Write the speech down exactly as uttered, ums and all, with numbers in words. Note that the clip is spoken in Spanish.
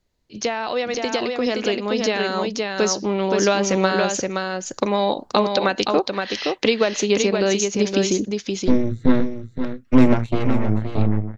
Ya obviamente ya, ya le coge el ritmo y ya, y ya pues uno pues lo hace uno más, lo hace más como, como automático, automático, pero igual sigue pero siendo, igual sigue siendo difícil. difícil. Sí, sí, sí. Me imagino, me imagino.